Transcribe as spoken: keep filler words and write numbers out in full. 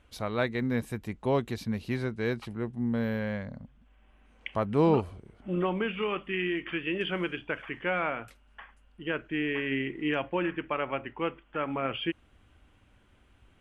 Σαλάκια είναι θετικό και συνεχίζεται έτσι, βλέπουμε παντού. Νομίζω ότι ξεκινήσαμε διστακτικά γιατί η απόλυτη παραβατικότητα μας